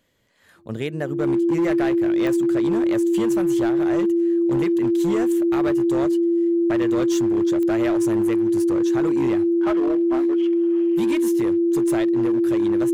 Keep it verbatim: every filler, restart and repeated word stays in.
und reden darüber mit Ilja Geiker. Er ist Ukrainer, er ist vierundzwanzig Jahre alt und lebt in Kiew, arbeitet dort bei der deutschen Botschaft, daher auch sein sehr gutes Deutsch. Hallo Ilja. Hallo, Markus. Wie geht es dir zurzeit in der Ukraine? Was